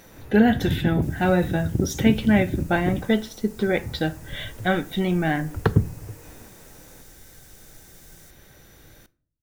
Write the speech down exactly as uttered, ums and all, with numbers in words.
The latter film, however, was taken over by uncredited director Anthony Mann.